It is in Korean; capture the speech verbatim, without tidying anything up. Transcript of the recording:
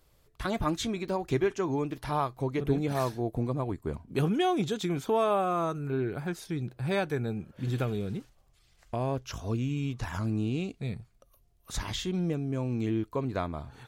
당의 방침이기도 하고 개별적 의원들이 다 거기에 동의하고 공감하고 있고요. 몇 명이죠? 지금 소환을 할 수 해야 되는 민주당 의원이? 어, 저희 당이 네. 사십 몇 명일 겁니다 아마.